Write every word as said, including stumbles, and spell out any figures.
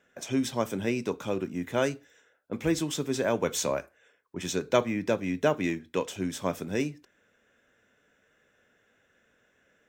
That's whos dash he dot co dot uk, and please also visit our website, which is at w w w dot whos dash he.